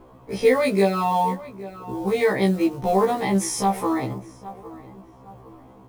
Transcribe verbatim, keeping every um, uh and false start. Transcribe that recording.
Here we go. We are in the boredom and suffering.